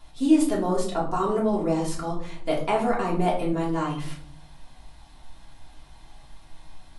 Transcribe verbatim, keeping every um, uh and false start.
He is the most abominable rascal that ever I met in my life.